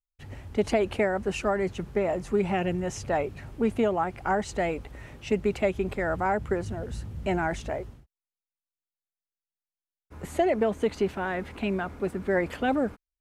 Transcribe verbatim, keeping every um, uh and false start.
to take care of the shortage of beds we had in this state. We feel like our state should be taking care of our prisoners in our state. Senate Bill sixty-five came up with a very clever